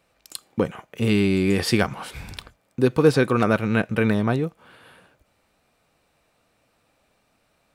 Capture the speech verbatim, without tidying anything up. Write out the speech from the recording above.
Bueno, y sigamos. Después de ser coronada reina de Mayo,